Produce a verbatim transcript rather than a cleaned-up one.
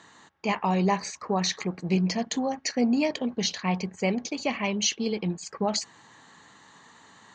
Der Eulach Squash Club Winterthur trainiert und bestreitet sämtliche Heimspiele im Squash